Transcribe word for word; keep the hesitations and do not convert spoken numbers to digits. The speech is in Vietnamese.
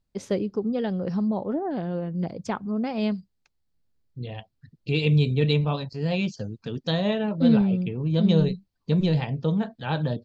nghệ sĩ cũng như là người hâm mộ rất là nể trọng luôn đó em. Dạ, kiểu em nhìn vô Đen Vâu em sẽ thấy cái sự tử tế đó, với lại Ừ, kiểu giống như ừ, giống như Hạng Tuấn á, đó đời